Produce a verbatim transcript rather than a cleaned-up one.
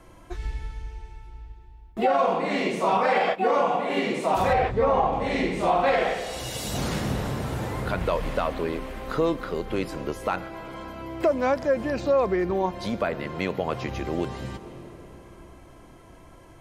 用力耍废，用力耍废，用力耍废。看到一大堆壳壳堆成的山，当然在这事儿没弄，几百年没有办法解决的问题。